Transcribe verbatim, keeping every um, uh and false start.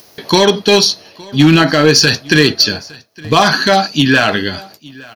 cortos y una cabeza estrecha, baja y larga.